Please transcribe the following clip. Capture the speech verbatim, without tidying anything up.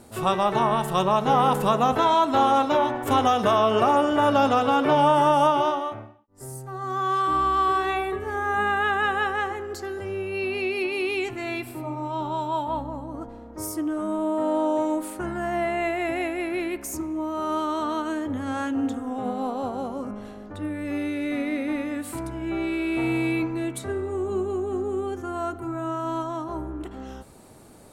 Fa la la, fa la la, fa la la la la, fa la la la la la la la la. Silently they fall, snowflakes one and all, drifting to the ground.